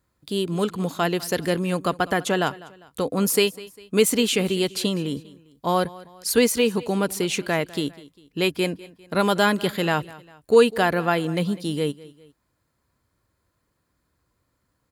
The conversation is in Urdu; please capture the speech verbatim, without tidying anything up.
کی ملک مخالف سرگرمیوں کا پتہ چلا تو ان سے مصری شہریت چھین لی اور سویسری حکومت سے شکایت کی لیکن رمضان کے خلاف کوئی کارروائی نہیں کی گئی۔